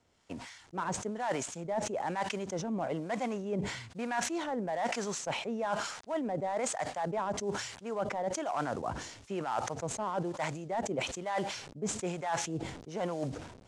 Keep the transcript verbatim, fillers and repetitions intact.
مع استمرار استهداف أماكن تجمع المدنيين بما فيها المراكز الصحية والمدارس التابعة لوكالة الأونروا، فيما تتصاعد تهديدات الاحتلال باستهداف جنوب